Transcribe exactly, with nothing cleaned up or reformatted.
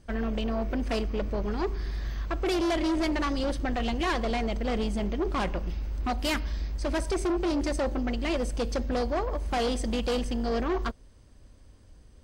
பண்ணனும் அப்படினா ஓபன் ஃபைல்க்குள்ள போகணும் அப்படி இல்ல ரீசன்ட் நாம யூஸ் பண்றோம்ல அதெல்லாம் இந்த இடத்துல ரீசன்ட்னு காட்டும் okay so first simple inches open பண்ணிக்கலாம் இது SketchUp logo files details இங்க வரும்